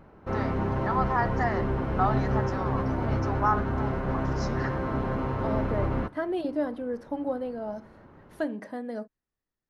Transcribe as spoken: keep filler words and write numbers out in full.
对，然后他在牢里，他就后面就挖了个洞跑出去了。哦，对，他那一段就是通过那个粪坑那个